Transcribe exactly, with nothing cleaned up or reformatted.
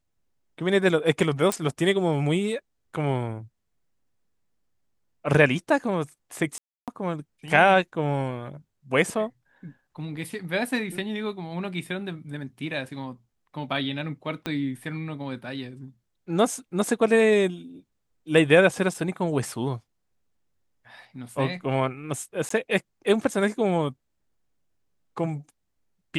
¿Qué opinas de los, es que los dedos los tiene como muy, como realistas, como sexy, como Sí, cada, como hueso. como que si- veo ese diseño y digo como uno que hicieron de, de mentira, así como, como para llenar un cuarto y hicieron uno como detalle, así. No, s- no sé cuál es el- la idea de hacer a Sonic como huesudo. No O sé. como, no sé, es, es- es un personaje como con